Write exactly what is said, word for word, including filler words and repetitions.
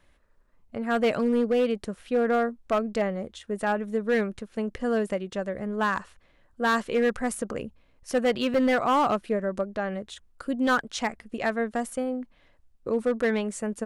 and how they only waited till Fyodor Bogdanich was out of the room to fling pillows at each other and laugh, laugh irrepressibly, so that even their awe of Fyodor Bogdanich could not check the effervescing, overbrimming sense